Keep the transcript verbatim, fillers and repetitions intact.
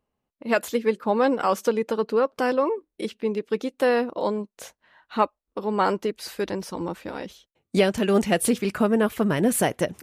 Herzlich willkommen aus der Literaturabteilung. Ich bin die Brigitte und habe Romantipps für den Sommer für euch. Ja, und hallo und herzlich willkommen auch von meiner Seite.